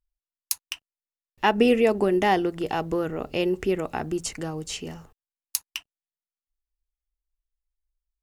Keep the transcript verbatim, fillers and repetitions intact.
Abiriyo go ndalo gi aboro en piero abich gauchiel.